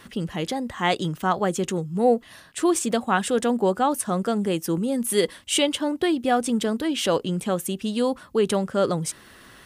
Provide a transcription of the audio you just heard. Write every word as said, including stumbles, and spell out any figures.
品牌站台，引发外界瞩目。出席的华硕中国高层更给足面子，宣称对标竞争对手 Intel C P U， 为中科垄